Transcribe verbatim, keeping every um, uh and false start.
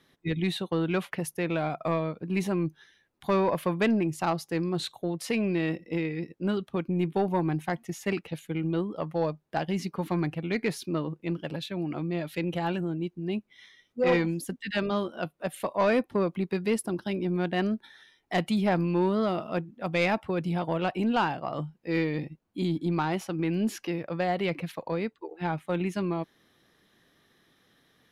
lyserøde luftkasteller, og ligesom prøve at forventningsafstemme og skrue tingene øh, ned på et niveau, hvor man faktisk selv kan følge med, og hvor der er risiko for, at man kan lykkes med en relation, og med at finde kærligheden i den, ikke? Øhm, så det der med at, at få øje på, at blive bevidst omkring, jamen, hvordan er de her måder at, at være på, og de her roller indlejret øh, i, i mig som menneske, og hvad er det, jeg kan få øje på her, for ligesom at